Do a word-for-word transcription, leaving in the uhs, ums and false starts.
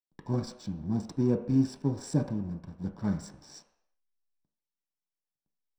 The question must be a peaceful settlement of the crisis.